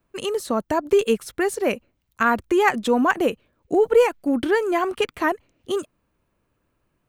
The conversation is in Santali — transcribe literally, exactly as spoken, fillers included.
ᱤᱧ ᱥᱚᱛᱟᱵᱫᱤ ᱮᱠᱥᱯᱨᱮᱥ ᱨᱮ ᱟᱹᱲᱛᱤᱭᱟᱜ ᱡᱚᱢᱟᱜ ᱨᱮ ᱩᱯ ᱨᱮᱭᱟᱜ ᱠᱩᱴᱨᱟᱹᱧ ᱧᱟᱢ ᱠᱮᱫ ᱠᱷᱟᱱ ᱤᱧ